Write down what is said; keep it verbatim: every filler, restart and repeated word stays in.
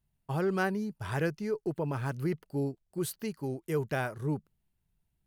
अलमानी भारतीय उपमहाद्वीपको कुस्तीको एउटा रूप।